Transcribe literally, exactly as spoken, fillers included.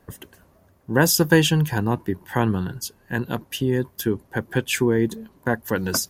Reservation cannot be permanent, and appear to perpetuate backwardness.